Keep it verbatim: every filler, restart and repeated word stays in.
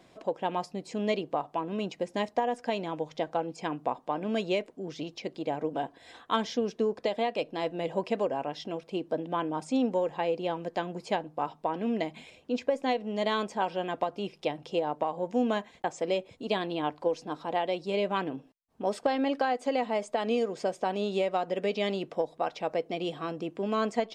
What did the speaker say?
փոքրամասնությունների պահպանումը, ինչպես նաև տարածքային ամբողջականության պահպանումը եւ ուժի չկիրառումը։ Անշուշտ դուք տեղյակ եք նաև մեր հոգեվոր առաջնորդի պնդման մասին, որ հայերի անվտանգության պահպանումն է, ինչպես նաև նրանց արժանապատիվ կյանքի ապահովումը, ասել է Իրանի արտգործնախարարը Երևանում։ Մոսկվայում էլ կայացել է Հայաստանի, Ռուսաստանի եւ Ադրբեջանի փոխվարչապետների հանդիպումը անցած